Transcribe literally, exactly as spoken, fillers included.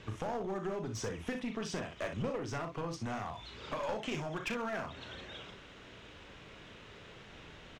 Fall wardrobe and save fifty percent at Miller's Outpost now. Uh, okay, Homer, turn around.